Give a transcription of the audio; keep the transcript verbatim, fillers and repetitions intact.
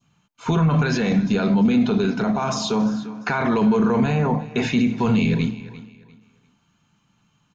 Furono presenti al momento del trapasso Carlo Borromeo e Filippo Neri.